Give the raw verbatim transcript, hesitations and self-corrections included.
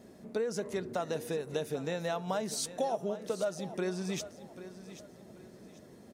A empresa que ele está defendendo é a mais corrupta das empresas existentes.